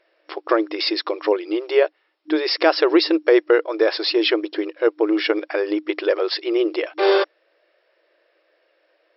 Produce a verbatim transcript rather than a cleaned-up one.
for chronic disease control in India to discuss a recent paper on the association between air pollution and lipid levels in India.